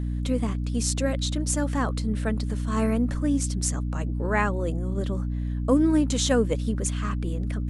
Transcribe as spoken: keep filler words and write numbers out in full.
After that, he stretched himself out in front of the fire and pleased himself by growling a little, only to show that he was happy and comfortable.